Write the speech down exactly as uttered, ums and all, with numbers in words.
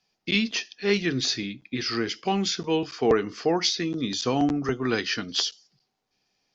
Each agency is responsible for enforcing its own regulations.